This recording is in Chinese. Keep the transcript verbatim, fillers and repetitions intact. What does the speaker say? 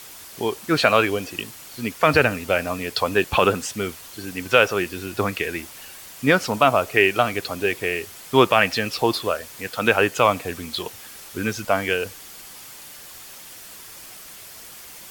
我又想到一个问题，就是你放假两个礼拜，然后你的团队跑得很 smooth， 就是你不在的时候，也就是都很给力。你有什么办法可以让一个团队可以，如果把你今天抽出来，你的团队还是照样可以运作？我真的是当一个